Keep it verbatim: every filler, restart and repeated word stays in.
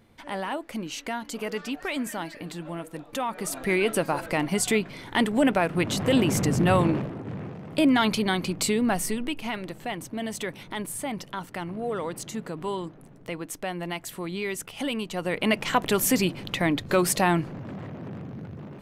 Allow Kanishka to get a deeper insight into one of the darkest periods of Afghan history and one about which the least is known. In nineteen ninety-two, Massoud became defence minister and sent Afghan warlords to Kabul. They would spend the next four years killing each other in a capital city turned ghost town.